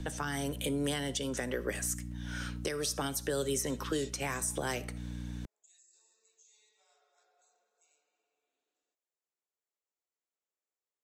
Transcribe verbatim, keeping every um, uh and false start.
identifying and managing vendor risk. Their responsibilities include tasks like